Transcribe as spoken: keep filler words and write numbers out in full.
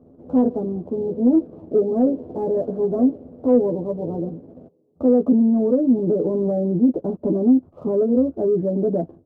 Картаның көмегімен оңай әрі жылдам тауып алуға болады. Қала күніне орай мұндай онлайн гид Астананың халықаралық әуежайында да